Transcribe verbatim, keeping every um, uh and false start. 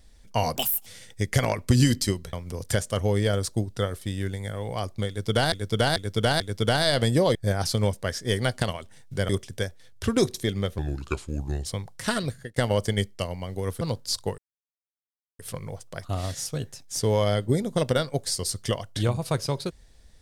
ja, kanal på YouTube. De då testar hojar, skotrar, fyrhjulingar och allt möjligt. Och där, och där, och där, och där även jag, alltså Northbikes egna kanal, där har gjort lite produktfilmer från olika fordon som kanske kan vara till nytta om man går och får något skoj från Northbike. Ah, sweet. Så gå in och kolla på den också såklart. Jag har faktiskt också